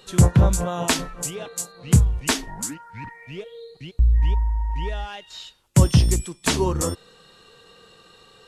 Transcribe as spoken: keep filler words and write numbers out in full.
Oggi che tutti corrono